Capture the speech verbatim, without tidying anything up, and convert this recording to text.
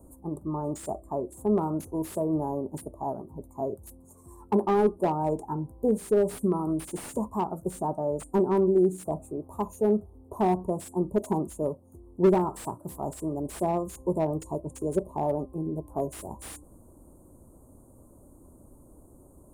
and mindset coach for mums, also known as the Parenthood Coach. And I guide ambitious mums to step out of the shadows and unleash their true passion, purpose and potential without sacrificing themselves or their integrity as a parent in the process.